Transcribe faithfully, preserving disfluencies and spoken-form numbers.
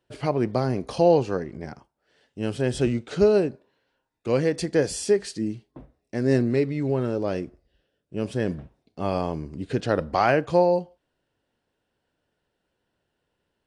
probably buying calls right now. You know what I'm saying? So you could go ahead, take that sixty, and then maybe you want to, like, you know what I'm saying? Um, you could try to buy a call.